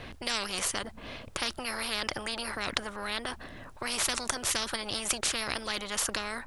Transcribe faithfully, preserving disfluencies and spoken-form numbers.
"No," he said, taking her hand and leading her out to the veranda, where he settled himself in an easy chair and lighted a cigar.